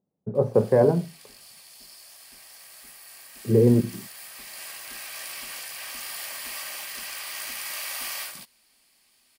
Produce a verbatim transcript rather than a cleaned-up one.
اتأثر فعلا، لأن